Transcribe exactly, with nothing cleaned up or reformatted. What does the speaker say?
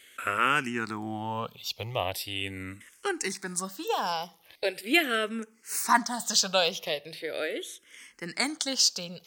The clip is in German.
Hallihallo, ich bin Martin. Und ich bin Sophia. Und wir haben fantastische Neuigkeiten für euch, denn endlich stehen